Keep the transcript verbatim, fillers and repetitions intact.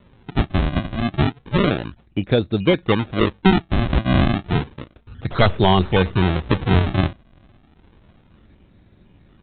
because the victim to cuff law enforcement.